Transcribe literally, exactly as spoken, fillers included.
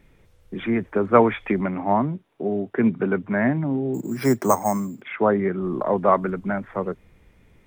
جيت زوجتي من هون وكنت بلبنان، وجيت لهون شوي الأوضاع بلبنان صارت